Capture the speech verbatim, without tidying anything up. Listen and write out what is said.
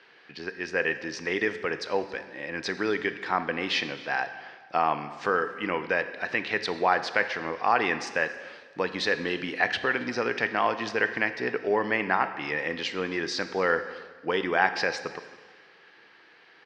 is that it is native, but it's open, and it's a really good combination of that um, for, you know, that I think hits a wide spectrum of audience that, like you said, may be expert in these other technologies that are connected or may not be, and just really need a simpler way to access the